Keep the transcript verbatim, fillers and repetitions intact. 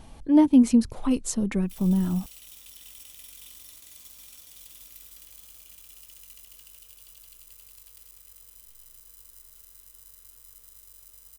Nothing seems quite so dreadful now.